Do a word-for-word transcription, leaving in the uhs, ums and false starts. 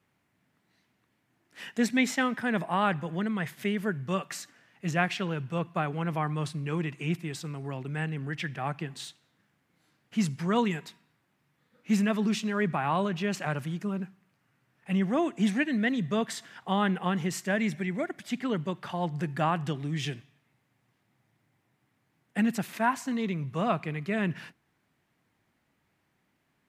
This may sound kind of odd, but one of my favorite books is actually a book by one of our most noted atheists in the world, a man named Richard Dawkins. He's brilliant. He's an evolutionary biologist out of England. And he wrote, he's written many books on, on his studies, but he wrote a particular book called The God Delusion. And it's a fascinating book. And again,